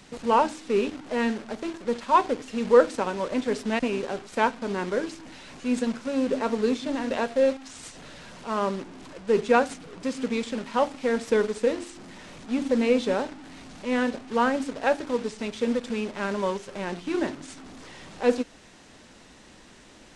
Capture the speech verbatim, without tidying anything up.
philosophy, and I think the topics he works on will interest many of S A C P A members. These include evolution and ethics, um, the just distribution of healthcare services, euthanasia, and lines of ethical distinction between animals and humans. As you